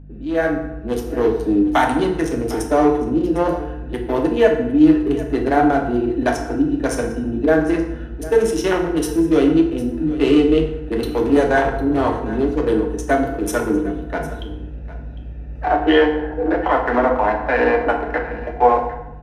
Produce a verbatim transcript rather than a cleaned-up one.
nuestros eh, parientes en los Estados Unidos, que podría vivir este drama de las políticas antiinmigrantes. Ustedes hicieron un estudio ahí en U T M que les podría dar una opinión sobre lo que estamos pensando los mexicanos. Así es, de hecho, primero con este platicar un poco